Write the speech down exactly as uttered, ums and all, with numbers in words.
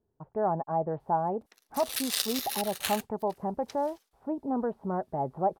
Doctor on either side helps you sleep at a comfortable temperature. Sleep Number smart beds let